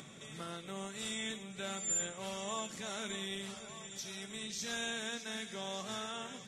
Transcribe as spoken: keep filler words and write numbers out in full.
منو این دم آخری چی میشه نگاهم